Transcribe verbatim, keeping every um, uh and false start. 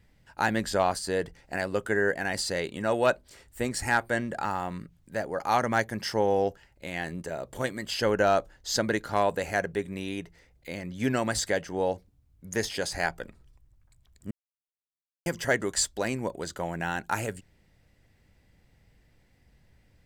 I'm exhausted, and I look at her and I say, you know what? Things happened um, that were out of my control, and uh, appointments showed up. Somebody called. They had a big need, and you know my schedule. This just happened. I have tried to explain what was going on. I have